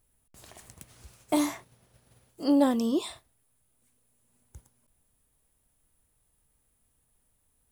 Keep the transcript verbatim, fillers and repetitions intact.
Eh, Nani?